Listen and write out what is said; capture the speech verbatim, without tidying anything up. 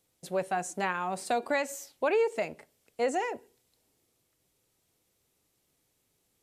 is with us now. So Chris, what do you think? Is it?